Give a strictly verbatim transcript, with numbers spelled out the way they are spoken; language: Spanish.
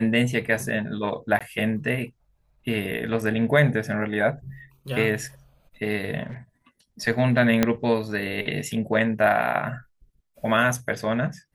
tendencia que hacen lo- la gente, eh, los delincuentes en realidad, que Ya. es, eh, se juntan en grupos de cincuenta o más personas